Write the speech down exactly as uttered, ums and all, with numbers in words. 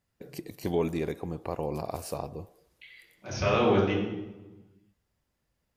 Che, che vuol dire come parola asado? Asado vuol dire